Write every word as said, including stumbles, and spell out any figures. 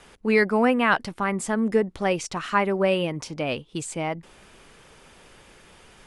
"We are going out to find some good place to hide away in today," he said.